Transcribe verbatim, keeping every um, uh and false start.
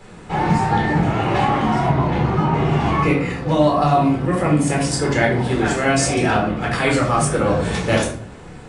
Okay, well, um, we're from San Francisco Dragon Healers. We're actually um, a Kaiser hospital that's